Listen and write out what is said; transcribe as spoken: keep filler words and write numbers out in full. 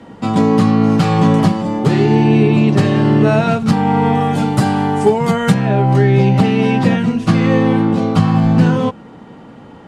Wait and love more for every hate and fear. No.